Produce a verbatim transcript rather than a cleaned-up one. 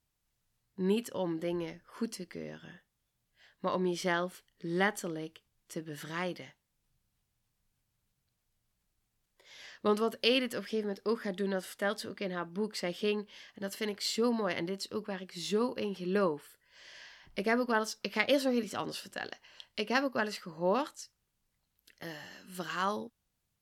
Niet om dingen goed te keuren, maar om jezelf letterlijk te bevrijden. Want wat Edith op een gegeven moment ook gaat doen, dat vertelt ze ook in haar boek. Zij ging, en dat vind ik zo mooi, en dit is ook waar ik zo in geloof. Ik heb ook wel eens, ik ga eerst nog iets anders vertellen. Ik heb ook wel eens gehoord, uh, verhaal,